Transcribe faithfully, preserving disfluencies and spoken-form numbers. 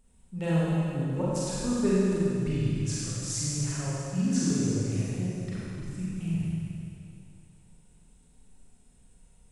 Now, what's to prevent the bees from seeing how easily the man had dealt with the ant?